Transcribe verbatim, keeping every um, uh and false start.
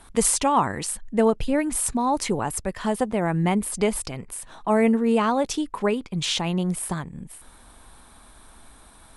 The stars, though appearing small to us because of their immense distance, are in reality great and shining suns.